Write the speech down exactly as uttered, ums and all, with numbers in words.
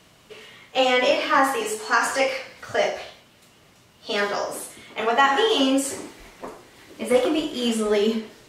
And it has these plastic clip handles. And what that means is they can be easily